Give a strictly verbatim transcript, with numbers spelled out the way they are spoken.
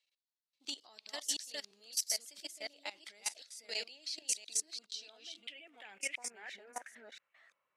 The author's claim may specifically address variations due to geometric transformations